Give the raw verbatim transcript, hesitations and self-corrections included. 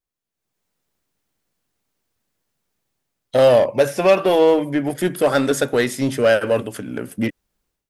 اه بس برضه بيبقوا فيه بتوع هندسه كويسين شويه برضه في ال... في